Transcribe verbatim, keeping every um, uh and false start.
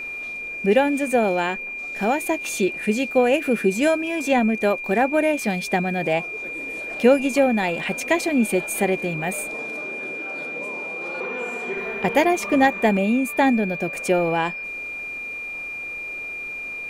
ブロンズ像は川崎市藤子 F 不二雄ミュージアムとコラボレーションしたもので、競技場内はちかしょに設置されています。新しくなったメインスタンドの特徴は、